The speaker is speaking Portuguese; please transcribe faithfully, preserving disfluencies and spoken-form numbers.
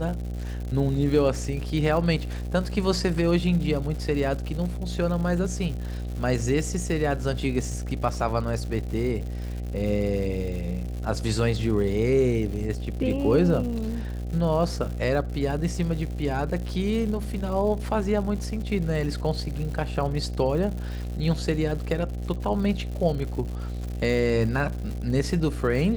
num nível assim que realmente... Tanto que você vê hoje em dia muito seriado que não funciona mais assim. Mas esses seriados antigos, esses que passavam no S B T, é, as visões de Raven, esse tipo Sim. de coisa... Nossa, era piada em cima de piada que no final fazia muito sentido, né? Eles conseguiam encaixar uma história em um seriado que era totalmente cômico. É, na, nesse do Friends,